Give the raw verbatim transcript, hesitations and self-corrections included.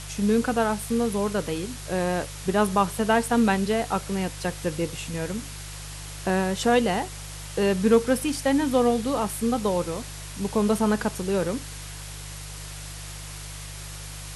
Düşündüğün kadar aslında zor da değil. Ee, biraz bahsedersem bence aklına yatacaktır diye düşünüyorum. Ee, şöyle, e, bürokrasi işlerinin zor olduğu aslında doğru. Bu konuda sana katılıyorum.